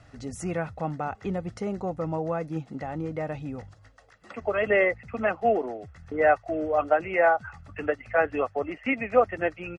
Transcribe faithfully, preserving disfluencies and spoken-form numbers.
Al Jazeera kwamba ina vitengo vya mauaji ndani ya idara hiyo. Tuko na ile tume huru ya kuangalia utendaji kazi wa polisi. Hivi vyote na